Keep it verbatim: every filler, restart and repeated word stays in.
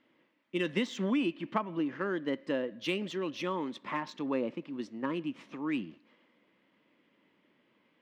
You know, this week, you probably heard that uh, James Earl Jones passed away. I think he was ninety-three.